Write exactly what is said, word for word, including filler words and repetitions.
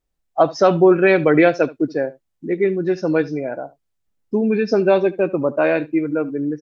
अब सब बोल रहे हैं बढ़िया सब कुछ है, लेकिन मुझे समझ नहीं आ रहा। तू मुझे समझा सकता है तो बता यार कि मतलब इनमें